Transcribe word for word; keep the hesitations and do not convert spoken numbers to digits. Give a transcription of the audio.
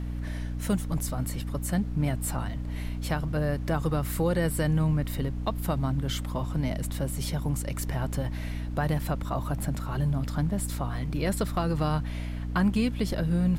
fünfundzwanzig Prozent mehr zahlen. Ich habe darüber vor der Sendung mit Philipp Opfermann gesprochen. Er ist Versicherungsexperte bei der Verbraucherzentrale Nordrhein-Westfalen. Die erste Frage war, angeblich erhöhen